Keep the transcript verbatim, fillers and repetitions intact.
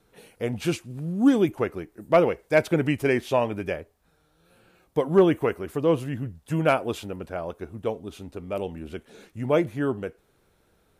And just really quickly, by the way, that's going to be today's song of the day. But really quickly, for those of you who do not listen to Metallica, who don't listen to metal music, you might hear